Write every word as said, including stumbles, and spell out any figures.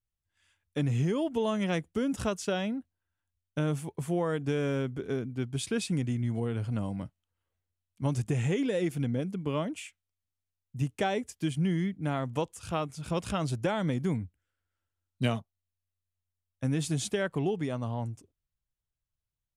een heel belangrijk punt gaat zijn uh, v- voor de, uh, de beslissingen die nu worden genomen. Want de hele evenementenbranche, die kijkt dus nu naar wat, gaat, wat gaan ze daarmee doen. Ja. En er is een sterke lobby aan de hand.